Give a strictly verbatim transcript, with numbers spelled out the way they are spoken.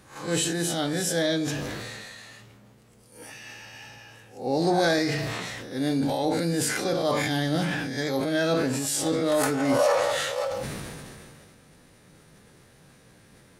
push this on this end all the way, and then open this clip up hanger. Okay, open that up and just slip it over the